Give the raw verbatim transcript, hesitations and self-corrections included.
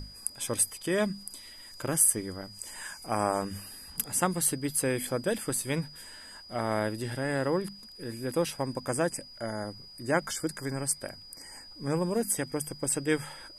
шорстке, красиве. А, сам по собі цей Філадельфус, він а, відіграє роль для того, щоб вам показати, а, як швидко він росте. В минулому році я просто посадив